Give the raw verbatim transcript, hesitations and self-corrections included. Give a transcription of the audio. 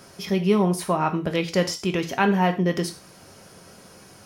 Regierungsvorhaben berichtet, die durch anhaltende Diskussionen